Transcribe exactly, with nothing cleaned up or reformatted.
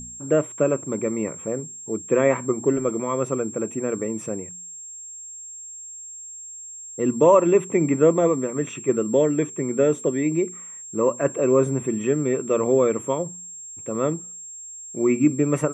ده في ثلاث مجاميع فاهم، وتريح بين كل مجموعة مثلا ثلاثين اربعين ثانية. الباور ليفتنج ده ما بيعملش كده. الباور ليفتنج ده يا اسطى بيجي لو اتقل وزن في الجيم يقدر هو يرفعه، تمام، ويجيب بيه مثلا